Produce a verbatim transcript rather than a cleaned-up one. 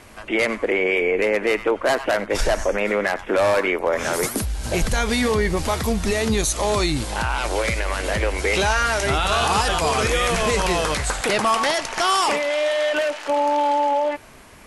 Siempre desde tu casa, aunque sea ponerle una flor y bueno, ¿viste? Está vivo mi papá, cumpleaños hoy. Ah, bueno, mandale un beso. Claro. Ah, ¡ay, por Dios! ¡Qué momento! ¡Que los